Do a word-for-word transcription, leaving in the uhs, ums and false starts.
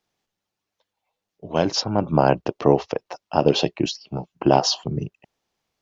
While some admired the prophet, others accused him of blasphemy.